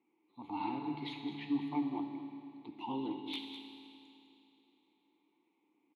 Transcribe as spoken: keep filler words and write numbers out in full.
of a highly dysfunctional family, the Pollocks.